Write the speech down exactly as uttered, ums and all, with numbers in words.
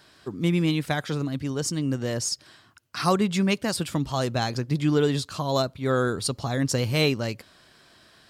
or maybe manufacturers that might be listening to this, how did you make that switch from poly bags? Like, did you literally just call up your supplier and say, hey, like,